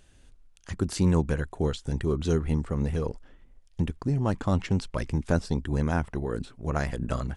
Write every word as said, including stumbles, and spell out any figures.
I could see no better course than to observe him from the hill, and to clear my conscience by confessing to him afterwards what I had done.